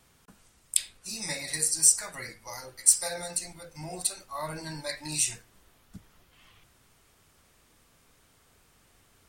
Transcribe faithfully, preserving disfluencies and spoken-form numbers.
He made his discovery while experimenting with molten iron and magnesium.